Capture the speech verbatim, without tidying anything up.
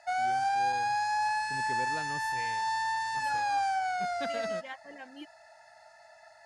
tiempo. Como que verla, no sé, no sé. No, la misma.